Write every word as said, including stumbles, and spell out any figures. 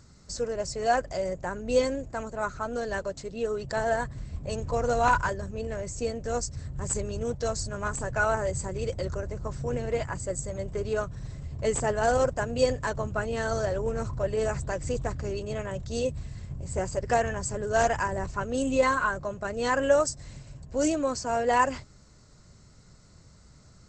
Sur de la ciudad. Eh, también estamos trabajando en la cochería ubicada en Córdoba al dos mil novecientos. Hace minutos nomás acaba de salir el cortejo fúnebre hacia el cementerio El Salvador, también acompañado de algunos colegas taxistas que vinieron aquí, eh, se acercaron a saludar a la familia, a acompañarlos. Pudimos hablar